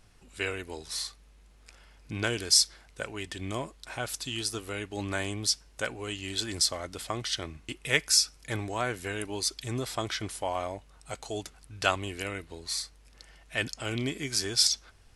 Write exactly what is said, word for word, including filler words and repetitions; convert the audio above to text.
variables. Notice that we do not have to use the variable names that were used inside the function. The x and y variables in the function file are called dummy variables and only exist